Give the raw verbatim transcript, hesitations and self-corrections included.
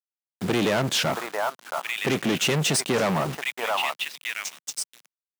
Бриллиант Шах. Приключенческий роман.